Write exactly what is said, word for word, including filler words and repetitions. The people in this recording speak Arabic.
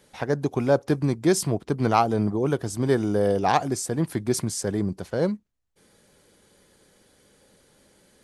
الحاجات دي كلها بتبني الجسم وبتبني العقل، لان بيقول لك يا زميلي ال- العقل السليم في الجسم السليم، انت فاهم.